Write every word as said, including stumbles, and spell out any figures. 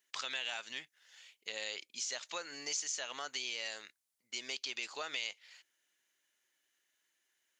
Première Avenue. Euh, ils servent pas nécessairement des, euh, des mets québécois, mais